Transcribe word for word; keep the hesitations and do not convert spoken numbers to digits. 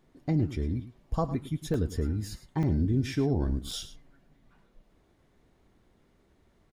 energy, public utilities, and insurance.